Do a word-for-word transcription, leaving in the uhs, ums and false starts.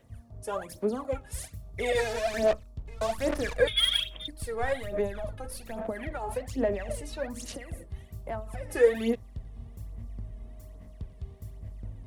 C'est un exposant, quoi. Et euh, en fait, eux, tu vois, il y avait leur pote super poilu, bah en fait, ils l'avaient assis sur une chaise. Et en fait, euh, les